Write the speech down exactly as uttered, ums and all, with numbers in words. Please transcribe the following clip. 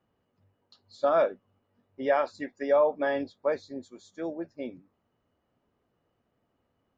So, he asked if the old man's blessings were still with him.